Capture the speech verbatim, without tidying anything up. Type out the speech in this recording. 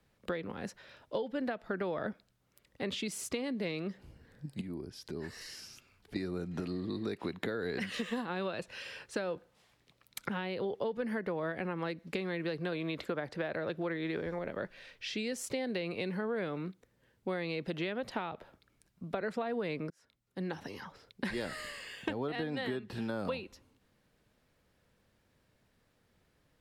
brain-wise, opened up her door, and she's standing. You were still feeling the liquid courage. I was. So I open her door, and I'm like getting ready to be like, no, you need to go back to bed, or like, what are you doing, or whatever. She is standing in her room wearing a pajama top, butterfly wings, and nothing else. Yeah. That would have been then, good to know. Wait.